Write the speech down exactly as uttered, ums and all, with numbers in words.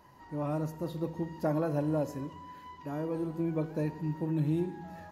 तेव्हा हा रस्तासुद्धा खूप चांगला झालेला असेल. डाव्या बाजूला तुम्ही बघताय पूर्ण ही